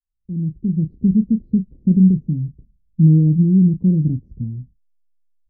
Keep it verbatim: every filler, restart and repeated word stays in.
a naftu za čtyřicet šest sedmdesát, nejlevněji na Kolovratské.